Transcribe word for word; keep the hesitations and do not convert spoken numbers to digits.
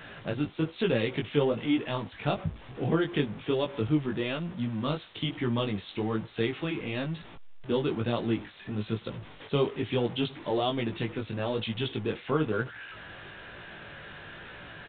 as it sits today, could fill an eight ounce cup, or it could fill up the Hoover Dam. You must keep your money stored safely and build it without leaks in the system. So if you'll just allow me to take this analogy just a bit further,